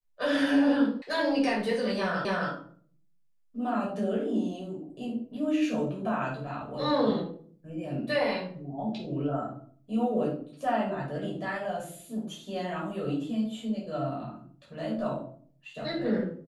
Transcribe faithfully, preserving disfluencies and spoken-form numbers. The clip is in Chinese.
那你感觉怎么样呀？马德里因因为是首都吧，对吧？我我嗯，有一点对，模糊了，因为我在马德里待了四天，然后有一天去那个 Toledo，是叫 Toledo。嗯